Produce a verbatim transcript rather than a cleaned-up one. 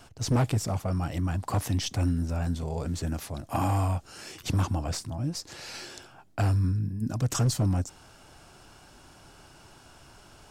Das mag jetzt auch einmal in meinem Kopf entstanden sein, so im Sinne von, ah, oh, ich mache mal was Neues. Ähm, aber Transformation